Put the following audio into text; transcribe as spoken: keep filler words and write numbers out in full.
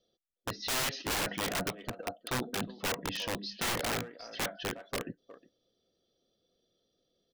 The series largely adopted a two- and four-issue story arc structure for it.